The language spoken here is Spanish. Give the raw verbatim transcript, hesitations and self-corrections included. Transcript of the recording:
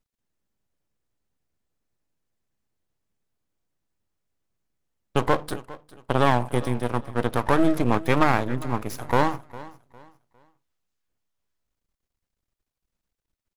Tocó, to- perdón que te interrumpa, pero tocó el último tema, el último que sacó.